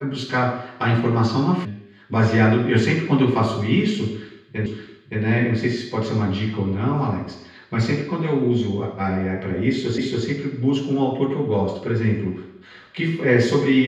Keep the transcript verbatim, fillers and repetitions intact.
buscar a informação na fonte. Baseado, eu sempre quando eu faço isso, é, né, eu não sei se pode ser uma dica ou não, Alex, mas sempre quando eu uso a A I para isso, eu sempre busco um autor que eu gosto. Por exemplo, que é sobre